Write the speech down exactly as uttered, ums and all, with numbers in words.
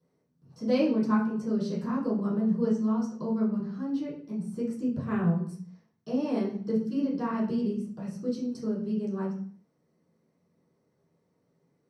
Today, we're talking to a Chicago woman who has lost over one hundred sixty pounds and defeated diabetes by switching to a vegan life.